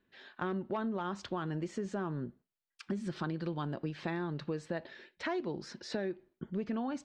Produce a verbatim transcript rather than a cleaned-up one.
Um, one last one, and this is um, this is a funny little one that we found, was that tables. So we can always